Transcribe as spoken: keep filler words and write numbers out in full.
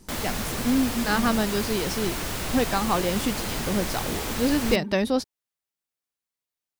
这样子。嗯，那他们就是也是会刚好连续几年都会找我，就是等等于说